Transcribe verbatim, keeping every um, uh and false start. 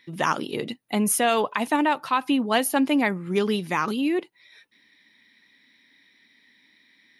valued. And so I found out coffee was something I really valued.